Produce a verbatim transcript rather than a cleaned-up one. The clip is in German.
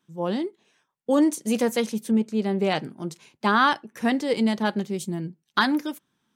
wollen und sie tatsächlich zu Mitgliedern werden. Und da könnte in der Tat natürlich ein Angriff